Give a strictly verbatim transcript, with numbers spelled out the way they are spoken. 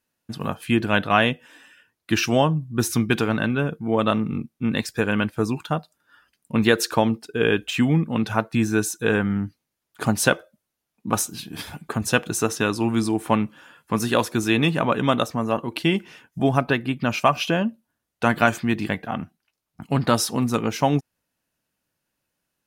oder vier drei drei geschworen bis zum bitteren Ende, wo er dann ein Experiment versucht hat. Und jetzt kommt äh, Tune und hat dieses ähm, Konzept, was Konzept ist das ja sowieso von, von sich aus gesehen nicht, aber immer, dass man sagt, okay, wo hat der Gegner Schwachstellen? Da greifen wir direkt an. Und dass unsere Chance